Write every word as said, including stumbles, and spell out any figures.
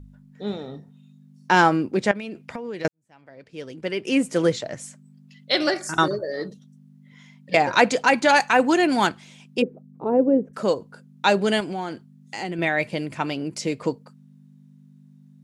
Mm. Um, which I mean probably doesn't sound very appealing, but it is delicious. It looks um, good. Yeah, I do, I do, I wouldn't want, if I was cook, I wouldn't want an American coming to cook